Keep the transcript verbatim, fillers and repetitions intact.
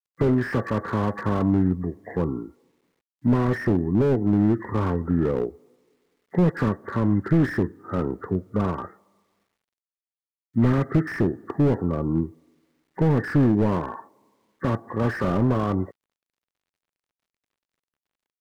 เป็นสัพพะคามีบุคคลมาสู่โลกนี้คราวเดียวก็จักทำที่สุดแห่งทุกข์ได้นาภิกษุพวกนั้นก็ชื่อว่าตัดกระแสมาร